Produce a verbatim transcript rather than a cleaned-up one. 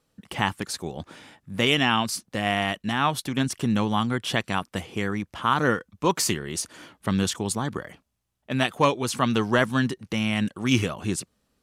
Catholic school. They announced that now students can no longer check out the Harry Potter book series from their school's library. And that quote was from the Reverend Dan Rehill. He's a